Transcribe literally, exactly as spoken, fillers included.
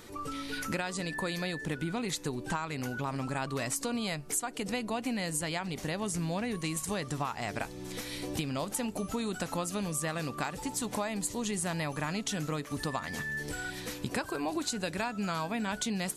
Građani koji imaju prebivalište u Talinu, u glavnom gradu Estonije, svake dve godine za javni prevoz moraju da izdvoje dva evra. Tim novcem kupuju takozvanu zelenu karticu koja im služi za neograničen broj putovanja. I kako je moguće da grad na ovaj način ne